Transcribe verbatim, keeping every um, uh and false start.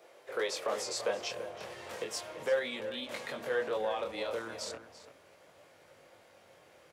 Race front suspension. It's very unique compared to a lot of the others.